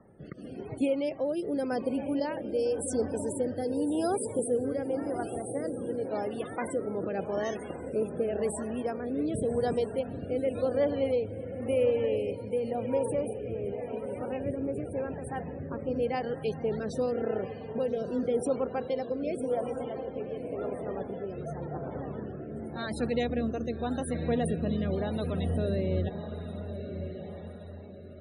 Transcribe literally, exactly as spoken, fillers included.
Tiene hoy una matrícula de ciento sesenta niños que seguramente va a crecer, tiene todavía espacio como para poder este, recibir a más niños, seguramente en el correr de, de, de los meses, eh, en el correr de los meses se va a empezar a generar este, mayor bueno, intención por parte de la comunidad y seguramente el año que viene tengamos una matrícula más alta. Ah, yo quería preguntarte cuántas escuelas se están inaugurando con esto de la